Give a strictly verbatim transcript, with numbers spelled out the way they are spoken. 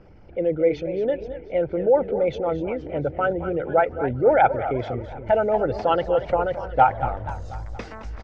integration units, and for more information on these and to find the unit right for your application, head on over to sonic electronics dot com.